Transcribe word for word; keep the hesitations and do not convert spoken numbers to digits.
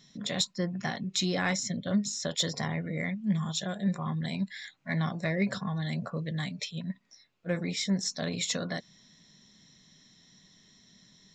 suggested that G I symptoms such as diarrhea, nausea, and vomiting are not very common in COVID nineteen, but a recent study showed that